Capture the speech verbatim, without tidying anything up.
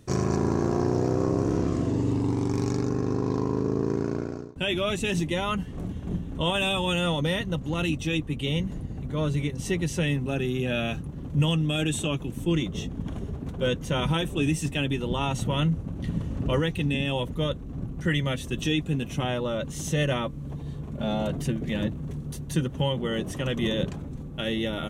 Hey guys, how's it going? I know, I know, I'm out in the bloody Jeep again. You guys are getting sick of seeing bloody uh, non-motorcycle footage. But uh, hopefully this is going to be the last one. I reckon now I've got pretty much the Jeep and the trailer set up uh, to, you know, to the point where it's going to be a, a, a